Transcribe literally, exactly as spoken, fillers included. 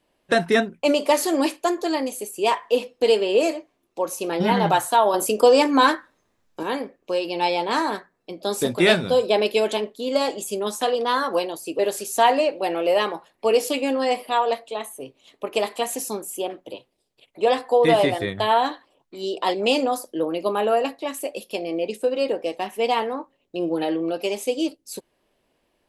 Te entiendo. En mi caso no es tanto la necesidad, es prever por si mañana, Mm, pasado o en cinco días más, man, puede que no haya nada. te Entonces con entiendo. esto ya me quedo tranquila y si no sale nada, bueno, sí, pero si sale, bueno, le damos. Por eso yo no he dejado las clases, porque las clases son siempre. Yo las cobro Sí, sí, sí. adelantadas y al menos lo único malo de las clases es que en enero y febrero, que acá es verano, ningún alumno quiere seguir.